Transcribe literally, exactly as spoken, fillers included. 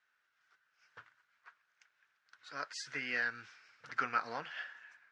So that's the, um, the gunmetal on.